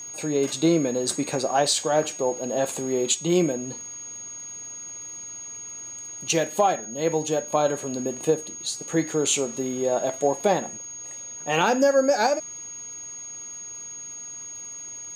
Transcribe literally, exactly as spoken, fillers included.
three H Demon is because I scratch built an F three H Demon jet fighter, naval jet fighter from the mid fifties, the precursor of the uh, F four Phantom. And I've never met... I haven't